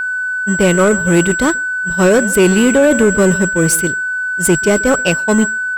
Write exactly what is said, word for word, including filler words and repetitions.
ডেনৰ ভৰি দুটা ভয়ত জেলিৰ দৰে দুৰ্বল হৈ পৰিছিল যেতিয়া তেওঁ এশ মিটাৰ